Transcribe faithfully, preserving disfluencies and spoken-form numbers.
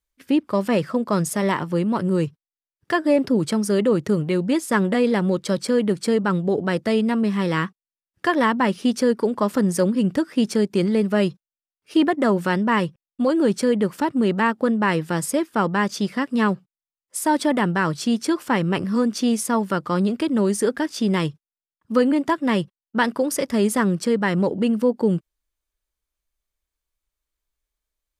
vê i pê có vẻ không còn xa lạ với mọi người. Các game thủ trong giới đổi thưởng đều biết rằng đây là một trò chơi được chơi bằng bộ bài tây năm mươi hai lá. Các lá bài khi chơi cũng có phần giống hình thức khi chơi tiến lên vây. Khi bắt đầu ván bài, mỗi người chơi được phát mười ba quân bài và xếp vào ba chi khác nhau. Sao cho đảm bảo chi trước phải mạnh hơn chi sau và có những kết nối giữa các chi này. Với nguyên tắc này, bạn cũng sẽ thấy rằng chơi bài mậu binh vô cùng